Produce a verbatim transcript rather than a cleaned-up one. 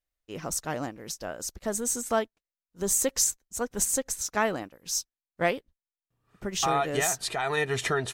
how Skylanders does, because this is like the sixth, it's like the sixth Skylanders, right? I'm pretty sure uh, it is. Yeah, Skylanders turns